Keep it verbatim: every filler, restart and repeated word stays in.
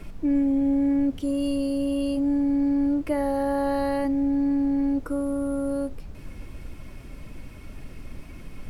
Kim Can Cook